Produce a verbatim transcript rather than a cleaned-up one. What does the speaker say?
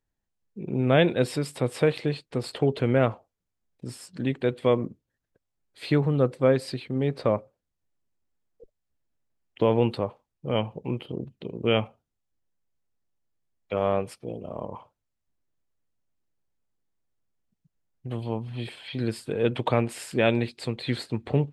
Nein, es ist tatsächlich das Tote Meer. Das liegt etwa vierhundertdreißig Meter darunter. Ja, und äh, ja, ganz genau. Wo- Wie viel ist, äh, du kannst ja nicht zum tiefsten Punkt